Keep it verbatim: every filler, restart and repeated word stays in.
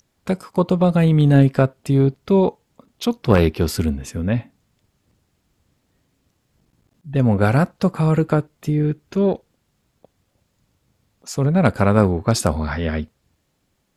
全く言葉が意味ないかっていうと、ちょっとは影響するんですよね。でもガラッと変わるかっていうと、それなら体を動かした方が早いっ